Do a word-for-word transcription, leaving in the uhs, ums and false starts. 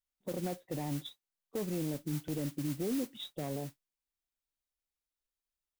formats grans, cobrint la pintura amb pinzell o pistola.